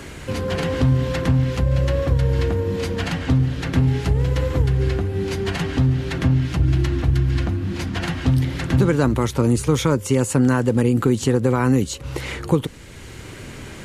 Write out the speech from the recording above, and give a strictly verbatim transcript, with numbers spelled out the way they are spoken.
Dobar dan, poštovani slušalci, ja sam Nada Marinković-Radovanović. Kultur...